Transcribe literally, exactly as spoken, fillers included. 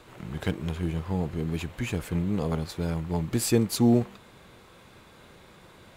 Wir könnten natürlich noch gucken, ob wir irgendwelche Bücher finden, aber das wäre wohl ein bisschen zu